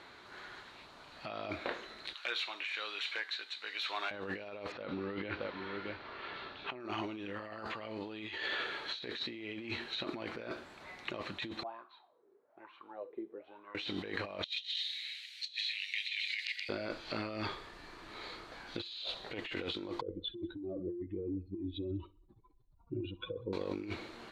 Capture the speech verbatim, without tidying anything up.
Uh, I just wanted to show this Pix. It's the biggest one I ever got off that Moruga. That Moruga. I don't know how many there are. Probably sixty, eighty, something like that. Off of two plants. There's some real keepers in there. Some big hoss. That uh, this picture doesn't look like it's going to come out very good with these in. There's a couple of them.